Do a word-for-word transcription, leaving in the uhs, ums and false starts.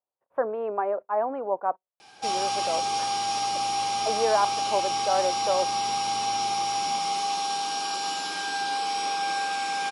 for me, my I only woke up two years ago, a year after COVID started, so